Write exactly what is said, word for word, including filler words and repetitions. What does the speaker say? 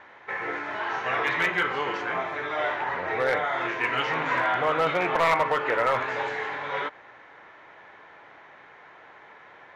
Bueno, que es Maker dos, ¿eh? Hombre. Que no es un... No, no es un programa cualquiera, ¿no?